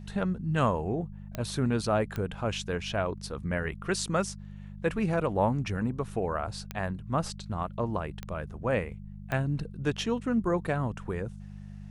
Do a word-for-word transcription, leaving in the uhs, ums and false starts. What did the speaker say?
him know, as soon as I could hush their shouts of Merry Christmas, that we had a long journey before us and must not alight by the way. And the children broke out with,